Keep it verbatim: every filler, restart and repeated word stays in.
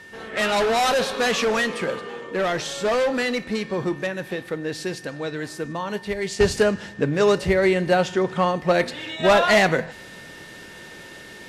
And a lot of special interest. There are so many people who benefit from this system, whether it's the monetary system, the military-industrial complex, whatever.